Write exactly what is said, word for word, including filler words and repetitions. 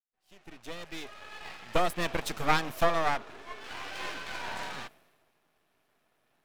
Hitri džebi, dosti nepričakovanj follow-up.